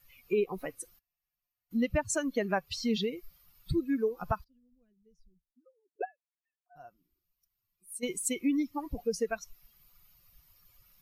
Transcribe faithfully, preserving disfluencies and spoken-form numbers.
Et en fait, les personnes qu'elle va piéger, tout du long, à partir du moment où elle met son... Euh, c'est, c'est uniquement pour que ces personnes...